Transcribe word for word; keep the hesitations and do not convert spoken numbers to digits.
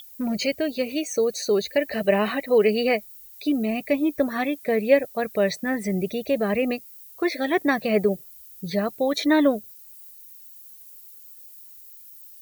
मुझे तो यही सोच-सोच कर घबराहट हो रही है कि मैं कहीं तुम्हारे करियर और पर्सनल ज़िंदगी के बारे में कुछ गलत ना कह दूँ या पूछ ना लूँ।